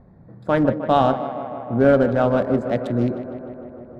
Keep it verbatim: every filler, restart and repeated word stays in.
Find the path where the Java is actually